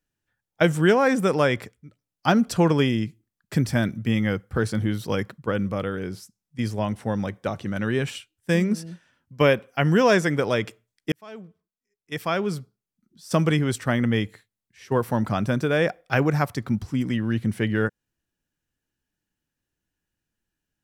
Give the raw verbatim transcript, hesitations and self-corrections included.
I've realized that like I'm totally content being a person whose like bread and butter is these long form like documentary-ish things. Mm-hmm. But I'm realizing that like if I if I was somebody who was trying to make short form content today, I would have to completely reconfigure